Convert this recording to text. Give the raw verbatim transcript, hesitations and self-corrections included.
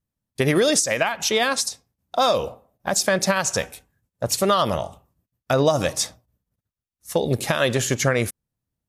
Did he really say that? She asked. Oh, that's fantastic. That's phenomenal. I love it. Fulton County District Attorney